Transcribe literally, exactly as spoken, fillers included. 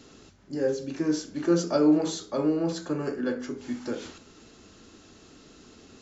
yes, because because I almost I almost kena electrocuted.